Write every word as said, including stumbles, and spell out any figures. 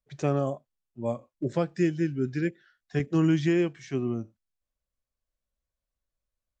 Bir tane va ufak değil değil böyle direkt teknolojiye yapışıyordu böyle.